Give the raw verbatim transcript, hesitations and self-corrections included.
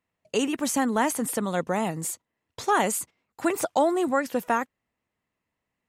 eighty percent less than similar brands. Plus, Quince only works with factories.